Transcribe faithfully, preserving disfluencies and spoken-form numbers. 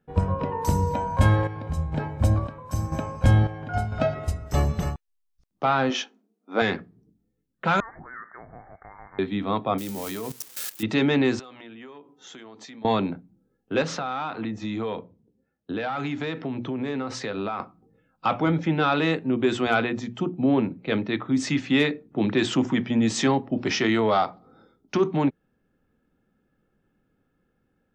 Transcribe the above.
Page vingt. Quand vivant parmi moyo, il te mène les amis sur un timon. Le ça, il dit yo, les arrivé pour me tourner dans le ciel là. Après me finale, nous besoin aller dire tout le monde qui m'te crucifié pour me souffrir punition pour péché yo a. Tout le monde